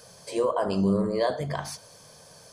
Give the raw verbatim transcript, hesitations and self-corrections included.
No perteneció a ninguna unidad de caza.